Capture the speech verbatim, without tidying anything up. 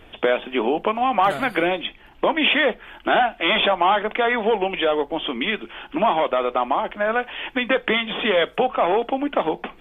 peças de roupa numa máquina é. grande. Vamos encher, né? Enche a máquina, porque aí o volume de água consumido numa rodada da máquina, ela independe se é pouca roupa ou muita roupa.